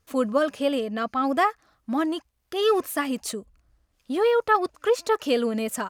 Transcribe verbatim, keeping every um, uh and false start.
Football खेल हेर्न पाउँदा म निकै उत्साहित छु! यो एउटा उत्कृष्ट खेल हुनेछ।